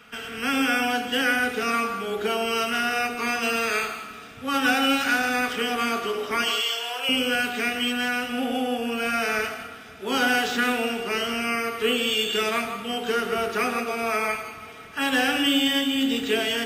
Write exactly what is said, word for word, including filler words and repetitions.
ما ودعك ربك وما قلى وللآخرة خير لك من الأولى ولسوف يعطيك ربك فترضى ألم يجدك